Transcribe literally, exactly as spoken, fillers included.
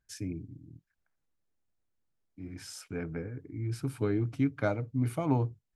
Assim, isso, é, né? Isso foi o que o cara me falou.